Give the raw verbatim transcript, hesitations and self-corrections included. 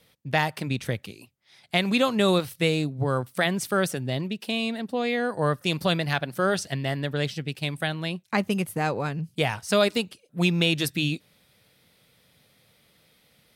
that can be tricky. And we don't know if they were friends first and then became employer, or if the employment happened first and then the relationship became friendly. I think it's that one. Yeah. So I think we may just be